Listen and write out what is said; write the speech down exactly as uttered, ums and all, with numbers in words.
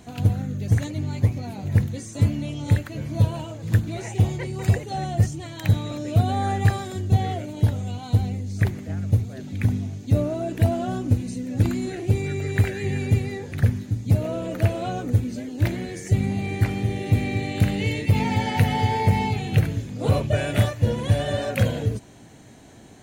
Descending like a cloud, descending like a cloud. You're standing with us now, Lord, unveil our eyes. You're the reason we're here. You're the reason we're singing. Open up the heavens.